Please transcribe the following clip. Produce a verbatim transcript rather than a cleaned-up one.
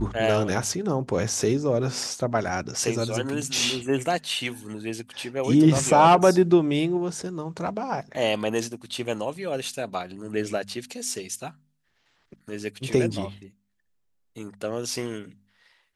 É, Não, não é assim não, pô. É seis horas trabalhadas, seis seis horas e horas no leis- no vinte. legislativo, no executivo é oito, E nove sábado e horas. domingo você não trabalha. É, mas no executivo é nove horas de trabalho, no legislativo que é seis, tá? No executivo é Entendi. nove. Então, assim.